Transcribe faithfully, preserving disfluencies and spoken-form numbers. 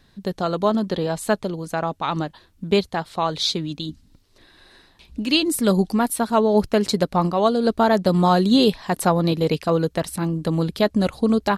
د طالبانو د ریاست الوزرا په امر بیرته فعال شوي دي. ګرینز له حکومت څخه وغوښتل چې د پانګوالو لپاره د مالیې هڅونې لري کولو ترڅنګ د ملکیت نرخونو ته